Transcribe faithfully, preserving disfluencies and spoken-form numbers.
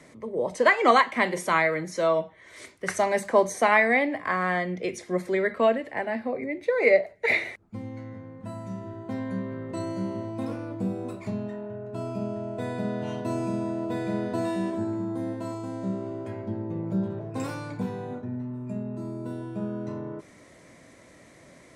the water, that, you know, that kind of siren. So the song is called Siren and it's roughly recorded and I hope you enjoy it.